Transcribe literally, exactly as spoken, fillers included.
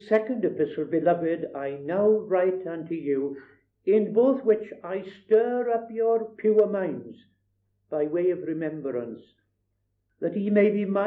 second epistle, beloved, I now write unto you, in both which I stir up your pure minds by way of remembrance, that ye may be mindful